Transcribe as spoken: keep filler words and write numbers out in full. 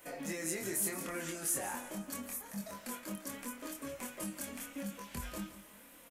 This is the same producer.